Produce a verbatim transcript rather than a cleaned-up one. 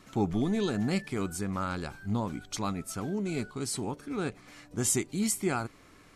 pobunile neke od zemalja novih članica Unije koje su otkrile da se isti